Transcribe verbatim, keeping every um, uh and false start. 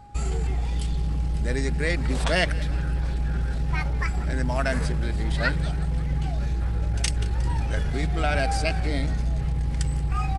There is a great defect in the modern civilization that people are accepting